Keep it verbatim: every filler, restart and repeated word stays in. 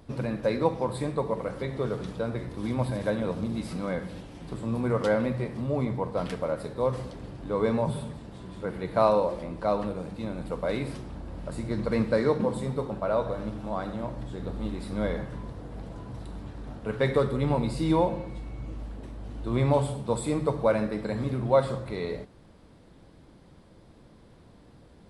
Un treinta y dos por ciento con respecto de los visitantes que tuvimos en el año dos mil diecinueve. Esto es un número realmente muy importante para el sector. Lo vemos reflejado en cada uno de los destinos de nuestro país. Así que un treinta y dos por ciento comparado con el mismo año del dos mil diecinueve. Respecto al turismo masivo, tuvimos doscientos cuarenta y tres mil uruguayos que